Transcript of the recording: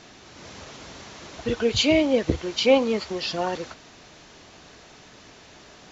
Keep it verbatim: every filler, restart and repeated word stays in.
Приключения, приключения, смешарик.